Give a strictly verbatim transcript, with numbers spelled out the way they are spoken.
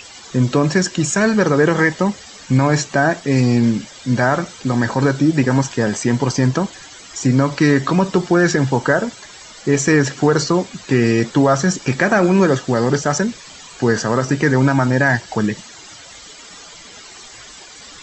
Entonces, quizá el verdadero reto no está en dar lo mejor de ti, digamos que al cien por ciento, sino que cómo tú puedes enfocar ese esfuerzo que tú haces, que cada uno de los jugadores hacen, pues ahora sí que de una manera colectiva.